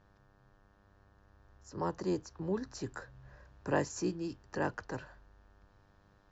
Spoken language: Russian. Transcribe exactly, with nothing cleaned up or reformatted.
смотреть мультик про синий трактор